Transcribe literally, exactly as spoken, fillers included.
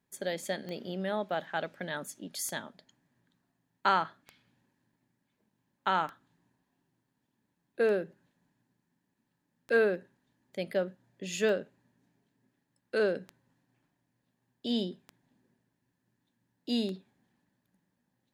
that I sent in the email about how to pronounce each sound. A, A, E, E. Think of je, E, I, I.